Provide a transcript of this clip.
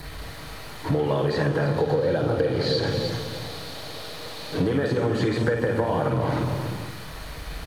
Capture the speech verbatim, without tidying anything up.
Mulla oli sentään koko elämä pelissä. Nimesi on siis Pete Vaarma.